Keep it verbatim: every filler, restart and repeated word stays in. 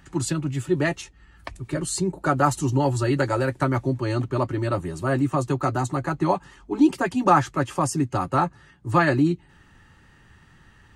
por cento de free bet. Eu quero cinco cadastros novos aí da galera que está me acompanhando pela primeira vez. Vai ali, faz o teu cadastro na K T O. O link está aqui embaixo para te facilitar, tá? Vai ali.